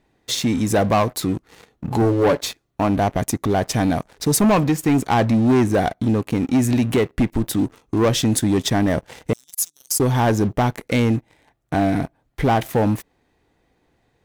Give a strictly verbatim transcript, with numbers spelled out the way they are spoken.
she is about to go watch on that particular channel. So some of these things are the ways that, you know, can easily get people to rush into your channel. It also has a back end uh, platform